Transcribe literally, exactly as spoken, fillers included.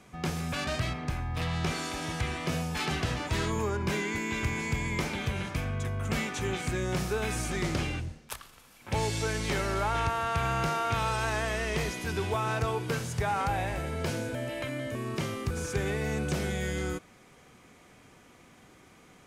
You and me, two creatures in the sea. Open your eyes to the wide open sky.